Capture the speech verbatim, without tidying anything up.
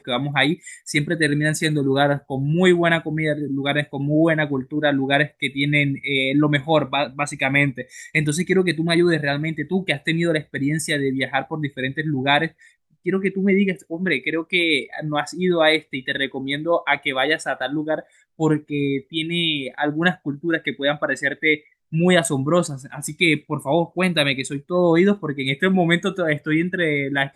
que vamos ahí siempre terminan siendo lugares con muy buena comida, lugares con muy buena cultura, lugares que tienen eh, lo mejor básicamente. Entonces quiero que tú me ayudes realmente, tú que has tenido la experiencia de viajar por diferentes lugares, quiero que tú me digas, hombre, creo que no has ido a este y te recomiendo a que vayas a tal lugar porque tiene algunas culturas que puedan parecerte muy asombrosas. Así que, por favor, cuéntame, que soy todo oídos porque en este momento estoy entre la